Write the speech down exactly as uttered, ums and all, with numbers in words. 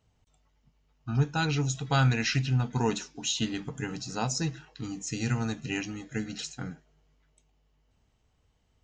Мы также выступаем решительно против усилий по приватизации, инициированной прежними правительствами.